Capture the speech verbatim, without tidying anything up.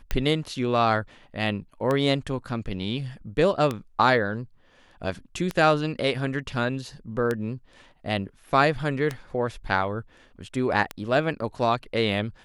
Peninsular and Oriental Company built of iron of two thousand eight hundred tons burden and five hundred horsepower was due at eleven o'clock a.m.